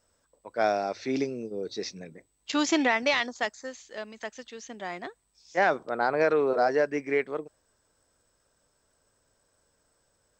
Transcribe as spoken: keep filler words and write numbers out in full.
ఒక ఫీలింగ్ వచ్చేసిందండి. చూసిండ్రా అండి ఆయన సక్సెస్? మీ సక్సెస్ చూసిండ్రా ఆయన? యా, నాన్నగారు రాజా ది గ్రేట్ వరకు